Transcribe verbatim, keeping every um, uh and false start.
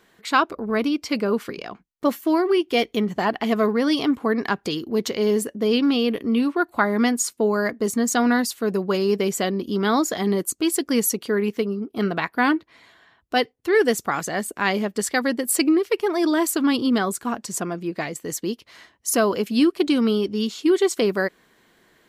Shop ready to go for you. Before we get into that, I have a really important update, which is they made new requirements for business owners for the way they send emails, and it's basically a security thing in the background. But through this process, I have discovered that significantly less of my emails got to some of you guys this week. So if you could do me the hugest favor,